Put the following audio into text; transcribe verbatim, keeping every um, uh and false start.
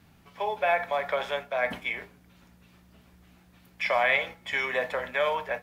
pull back my cousin back here, trying to let her know that